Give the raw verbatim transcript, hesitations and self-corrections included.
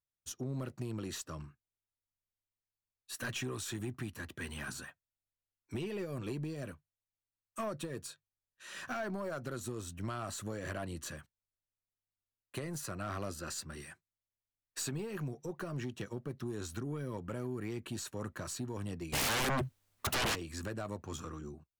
s úmrtným listom. Stačilo si vypýtať peniaze. Milión libier? Otec, aj moja drzosť má svoje hranice. Ken sa nahlas zasmeje. Smiech mu okamžite opetuje z druhého brehu rieky svorka sivohnedých, ktoré ich zvedavo pozorujú.